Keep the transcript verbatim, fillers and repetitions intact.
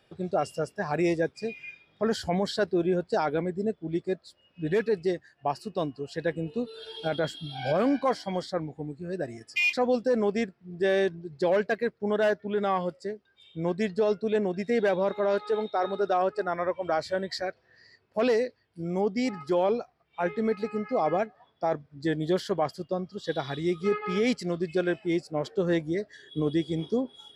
কিন্তু আস্তে আস্তে হারিয়ে যাচ্ছে, ফলে সমস্যা তৈরি হচ্ছে। আগামী দিনে কুলিকের রিলেটেড যে বাস্তুতন্ত্র সেটা কিন্তু একটা ভয়ঙ্কর সমস্যার মুখোমুখি হয়ে দাঁড়িয়েছে। সব বলতে নদীর যে জলটাকে পুনরায় তুলে নেওয়া হচ্ছে, নদীর জল তুলে নদীতেই ব্যবহার করা হচ্ছে এবং তার মধ্যে দেওয়া হচ্ছে নানা রকম রাসায়নিক সার, ফলে নদীর জল আলটিমেটলি কিন্তু আবার তার যে নিজস্ব বাস্তুতন্ত্র সেটা হারিয়ে গিয়ে পিএইচ, নদীর জলের পিএইচ নষ্ট হয়ে গিয়ে নদী কিন্তু